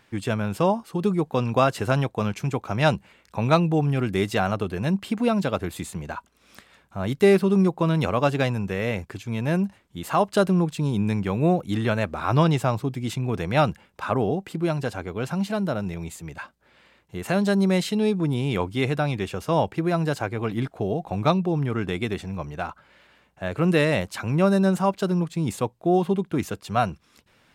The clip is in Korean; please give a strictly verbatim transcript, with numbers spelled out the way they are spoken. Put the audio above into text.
유지하면서 소득 요건과 재산 요건을 충족하면 건강보험료를 내지 않아도 되는 피부양자가 될 수 있습니다. 아, 이때의 소득 요건은 여러 가지가 있는데 그중에는 이 사업자 등록증이 있는 경우 일 년에 만 원 이상 소득이 신고되면 바로 피부양자 자격을 상실한다는 내용이 있습니다. 이 사연자님의 시누이분이 여기에 해당이 되셔서 피부양자 자격을 잃고 건강보험료를 내게 되시는 겁니다. 에, 그런데 작년에는 사업자 등록증이 있었고 소득도 있었지만